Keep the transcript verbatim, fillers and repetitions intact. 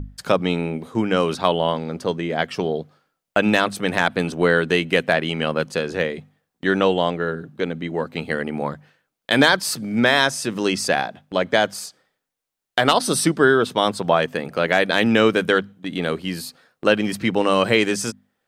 It's coming who knows how long until the actual announcement happens where they get that email that says, hey, you're no longer going to be working here anymore. And that's massively sad. Like, that's, and also super irresponsible, I think. Like, I I know that they're, you know, he's letting these people know, hey, this is